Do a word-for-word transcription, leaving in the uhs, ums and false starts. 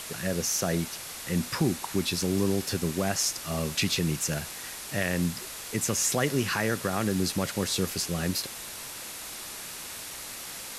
I have a site in Puc, which is a little to the west of Chichen Itza. And it's a slightly higher ground and there's much more surface limestone.